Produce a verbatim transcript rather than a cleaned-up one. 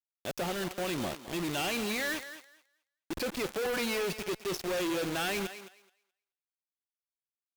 That's one hundred twenty months. Maybe nine years? It took you forty years to get this way. You had nine